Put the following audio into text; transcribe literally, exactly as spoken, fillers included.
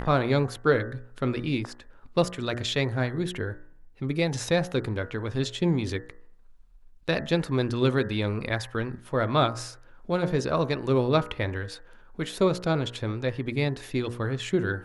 upon a young sprig from the east, lustered like a Shanghai rooster, and began to sass the conductor with his chin music. That gentleman delivered the young aspirant for a muss, one of his elegant little left-handers, which so astonished him that he began to feel for his shooter.